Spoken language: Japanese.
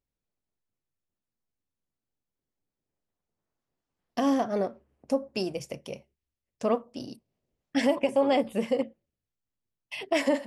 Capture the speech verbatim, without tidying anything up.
ああ、あの、トッピーでしたっけ？トロッピーなんかそんなやつ